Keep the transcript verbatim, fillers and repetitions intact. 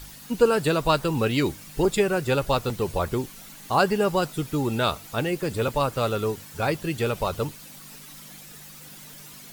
కుంతల జలపాతం మరియు పోచేరా జలపాతంతో పాటు ఆదిలాబాద్ చుట్టూ ఉన్న అనేక జలపాతాలలో గాయత్రి జలపాతం